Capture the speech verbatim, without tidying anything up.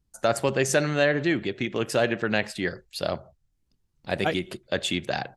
that's what they sent him there to do, get people excited for next year. So I think I, he achieved that.